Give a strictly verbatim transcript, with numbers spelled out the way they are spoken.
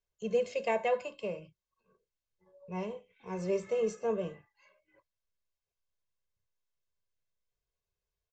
identificar até o que quer, né? Às vezes tem isso também.